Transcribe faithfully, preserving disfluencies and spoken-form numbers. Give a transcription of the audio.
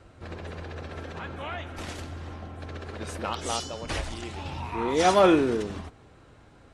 Das Nachladen dauert ja ewig. Jawohl.